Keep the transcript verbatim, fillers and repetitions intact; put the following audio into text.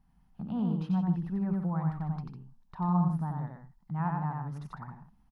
In age, he might be three or four and twenty, tall and slender, an out-and-out aristocrat.